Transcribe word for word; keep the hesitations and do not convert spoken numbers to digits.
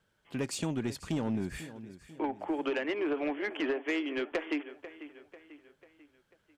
L'action de l'esprit en eux. Au cours de l'année, nous avons vu qu'ils avaient une persécution.